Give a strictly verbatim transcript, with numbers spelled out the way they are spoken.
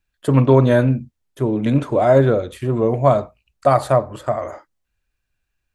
这么多年就领土挨着，其实文化大差不差了。